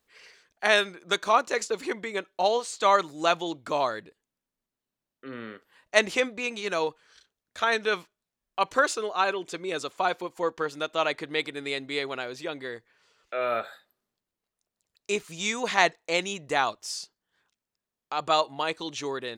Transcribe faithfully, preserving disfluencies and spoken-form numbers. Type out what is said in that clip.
And the context of him being an all-star level guard. Mm. And him being, you know, kind of a personal idol to me as a five foot four person that thought I could make it in the N B A when I was younger. Uh. If you had any doubts about Michael Jordan